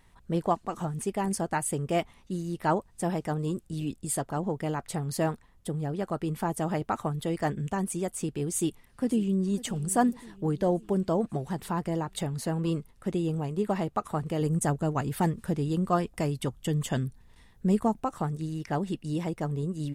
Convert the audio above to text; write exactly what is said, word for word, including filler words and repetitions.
美國北韓之間所達成嘅二二九就係舊年二月二十九號嘅立場上，仲有一個變化就係北韓最近唔單止一次表示佢哋願意重新回到半島無核化嘅立場上面，佢哋認為呢個係北韓嘅領袖嘅遺訓，佢哋應該繼續遵循。美國北韓二二九協議喺舊年二月